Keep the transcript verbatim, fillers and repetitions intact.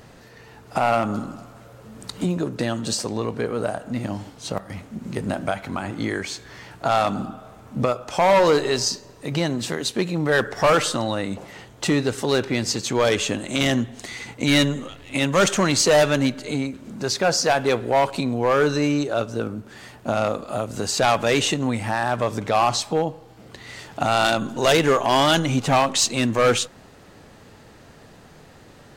Um, you can go down just a little bit with that, Neil. Sorry, getting that back in my ears. Um, but Paul is, again, speaking very personally to the Philippian situation. And in in verse twenty-seven, he, he discusses the idea of walking worthy of the uh, of the salvation we have of the gospel. Um, later on, he talks in verse